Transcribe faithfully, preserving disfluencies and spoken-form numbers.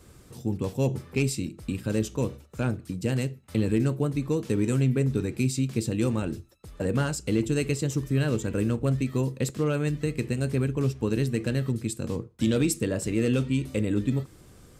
Junto a Hope, Casey y Jade Scott, Hank y Janet en el reino cuántico debido a un invento de Casey que salió mal. Además, el hecho de que sean succionados al reino cuántico es probablemente que tenga que ver con los poderes de Kang el Conquistador. Si no viste la serie de Loki, en el último